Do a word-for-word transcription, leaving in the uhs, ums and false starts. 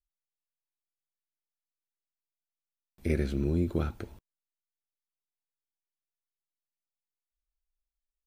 Eres muy guapo.